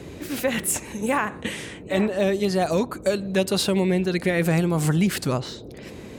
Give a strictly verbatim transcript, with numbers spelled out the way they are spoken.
Vet, ja. En uh, je zei ook, uh, dat was zo'n moment dat ik weer even helemaal verliefd was.